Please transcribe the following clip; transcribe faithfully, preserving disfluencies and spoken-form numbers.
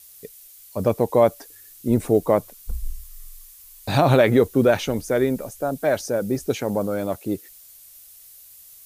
adatokat, infókat a legjobb tudásom szerint. Aztán persze biztosan van olyan, aki